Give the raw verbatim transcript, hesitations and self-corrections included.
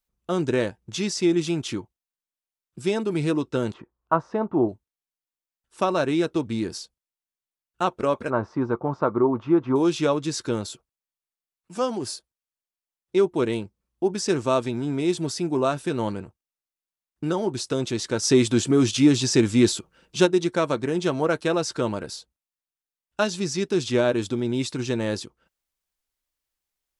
André, disse ele gentil. Vendo-me relutante, acentuou. Falarei a Tobias. A própria Narcisa consagrou o dia de hoje ao descanso. Vamos! Eu, porém, observava em mim mesmo singular fenômeno. Não obstante a escassez dos meus dias de serviço, já dedicava grande amor àquelas câmaras. As visitas diárias do ministro Genésio,